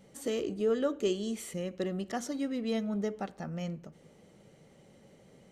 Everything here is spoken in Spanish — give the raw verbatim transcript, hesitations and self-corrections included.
Sí, yo lo que hice, pero en mi caso yo vivía en un departamento.